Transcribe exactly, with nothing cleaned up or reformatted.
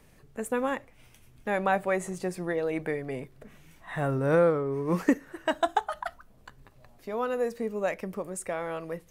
There's no mic. No, my voice is just really boomy. Hello. If you're one of those people that can put mascara on with